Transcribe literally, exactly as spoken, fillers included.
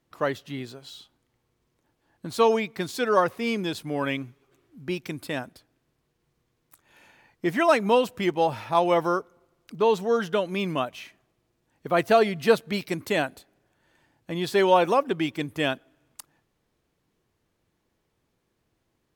Christ Jesus. And so we consider our theme this morning, be content. If you're like most people, however, those words don't mean much. If I tell you just be content, and you say, well, I'd love to be content.